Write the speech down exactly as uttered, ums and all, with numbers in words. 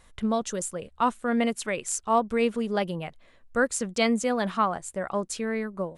tumultuously, off for a minute's race, all bravely legging it, Burkes of Denzil and Hollis their ulterior goal.